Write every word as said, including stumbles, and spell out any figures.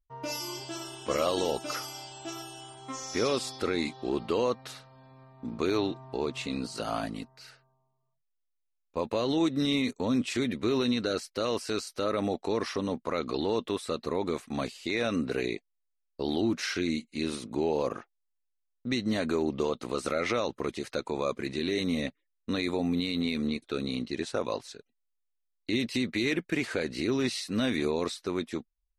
Пролог. Пестрый удод был очень занят. Пополудни он чуть было не достался старому коршуну Проглоту с отрогов Махендры, лучший из гор. Бедняга Удод возражал против такого определения, но его мнением никто не интересовался. И теперь приходилось наверстывать